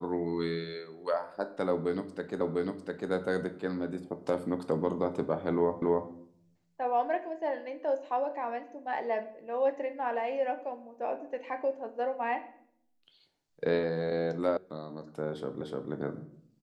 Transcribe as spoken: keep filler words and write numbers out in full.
و- وحتى لو بنكتة كده وبنكتة كده تاخد الكلمة دي تحطها في نكتة برضه هتبقى حلوة حلوة. طب عمرك مثلا ان انت واصحابك عملتوا مقلب اللي هو ترنوا على اي رقم وتقعدوا تضحكوا وتهزروا معاه؟ إيه لا، ما عملتهاش قبل قبل كده.